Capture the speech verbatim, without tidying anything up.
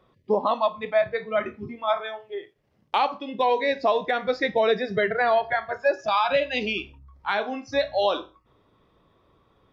तो हम अपने पैर पे कुल्हाड़ी खुद ही मार रहे होंगे। अब तुम कहोगे साउथ कैंपस के कॉलेजेस बेटर हैं ऑफ कैंपस से, सारे नहीं, आई वुडंट से ऑल।